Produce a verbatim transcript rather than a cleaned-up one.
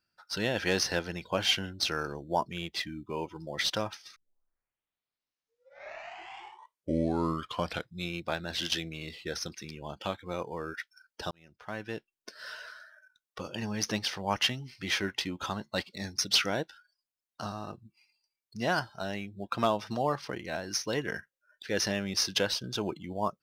So yeah, if you guys have any questions or want me to go over more stuff, or contact me by messaging me if you have something you want to talk about, or tell me in private. But anyways, thanks for watching. Be sure to comment, like, and subscribe. Um, yeah, I will come out with more for you guys later. If you guys have any suggestions or what you want